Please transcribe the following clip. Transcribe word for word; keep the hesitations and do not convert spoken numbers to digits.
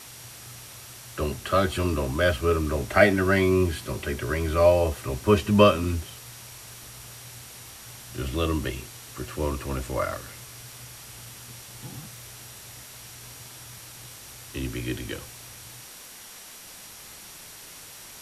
Don't touch them. Don't mess with them. Don't tighten the rings. Don't take the rings off. Don't push the buttons. Just let them be for twelve to twenty-four hours. And you'll be good to go.